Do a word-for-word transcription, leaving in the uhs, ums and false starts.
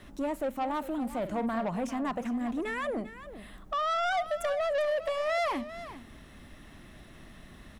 เกียร์เซฟอร่าฝรั่งเศสโทรมาบอกให้ฉันไปทำงานที่นั่นโอ้ยดีใจมากเลยแก